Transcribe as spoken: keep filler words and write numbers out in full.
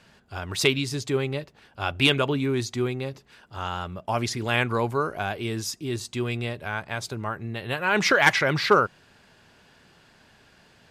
Uh, Mercedes is doing it. Uh, B M W is doing it. Um, obviously, Land Rover uh, is is doing it. Uh, Aston Martin, and, and I'm sure. Actually, I'm sure.